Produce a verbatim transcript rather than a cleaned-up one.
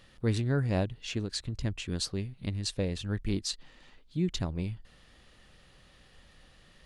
Raising her head, she looks contemptuously in his face and repeats, "You tell me."